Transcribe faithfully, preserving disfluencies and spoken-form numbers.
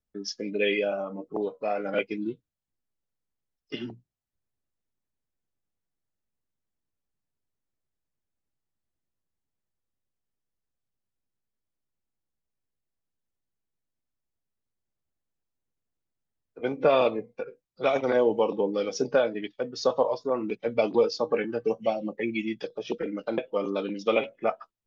اسكندريه، مطروح بقى الاماكن دي. طب انت بت... لا انا ناوي برضه والله، بس انت يعني بتحب السفر اصلا؟ بتحب اجواء السفر ان انت تروح بقى مكان جديد تكتشف المكان ده، ولا بالنسبه لك لا؟